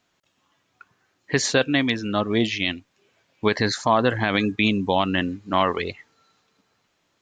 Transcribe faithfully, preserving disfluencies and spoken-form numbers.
His surname is Norwegian, with his father having been born in Norway.